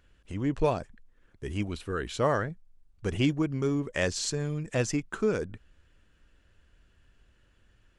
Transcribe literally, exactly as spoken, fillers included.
He replied that he was very sorry, but he would move as soon as he could.